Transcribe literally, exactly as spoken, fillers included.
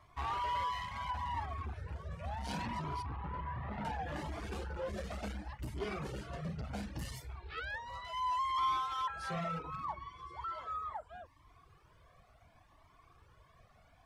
Yeah. So